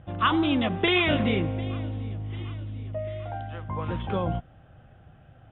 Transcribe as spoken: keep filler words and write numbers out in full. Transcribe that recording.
I'm in a building. Let's go.